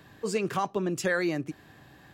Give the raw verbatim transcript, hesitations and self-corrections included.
complementarian